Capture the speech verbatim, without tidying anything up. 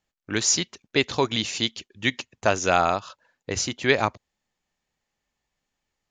Le site pétroglyphique d'Ughtasar est situé à